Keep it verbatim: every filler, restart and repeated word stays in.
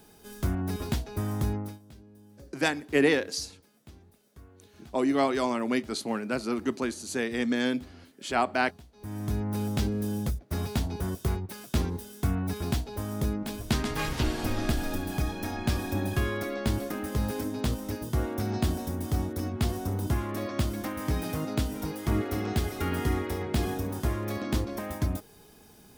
than it is. Oh, you all, y'all aren't awake this morning. That's a good place to say amen. Shout back.